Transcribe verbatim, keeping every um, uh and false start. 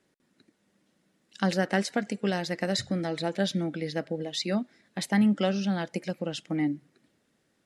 Els detalls particulars de cadascun dels altres nuclis de població estan inclosos en l'article corresponent.